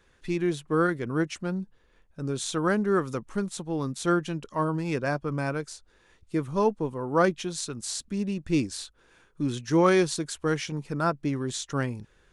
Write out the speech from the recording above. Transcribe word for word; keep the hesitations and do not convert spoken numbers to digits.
Petersburg, and Richmond, and the surrender of the principal insurgent army at Appomattox give hope of a righteous and speedy peace, whose joyous expression cannot be restrained.